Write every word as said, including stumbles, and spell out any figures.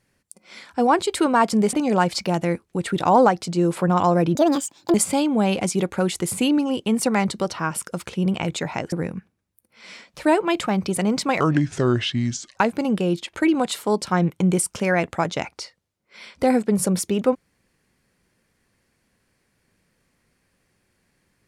I want you to imagine this in your life together, which we'd all like to do if we're not already doing it, in the same way as you'd approach the seemingly insurmountable task of cleaning out your house room. Throughout my twenties and into my early thirties, I've been engaged pretty much full-time in this clear-out project. There have been some speed bumps,